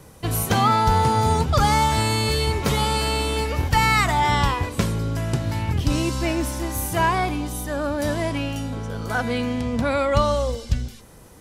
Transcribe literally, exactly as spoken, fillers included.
Loving her